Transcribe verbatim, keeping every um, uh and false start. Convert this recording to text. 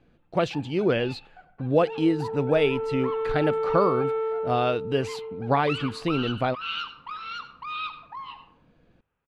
question to you is, what is the way to kind of curb uh, this rise we've seen in violence?